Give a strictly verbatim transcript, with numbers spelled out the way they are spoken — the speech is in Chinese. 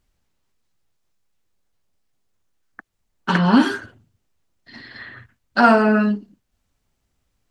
啊，呃，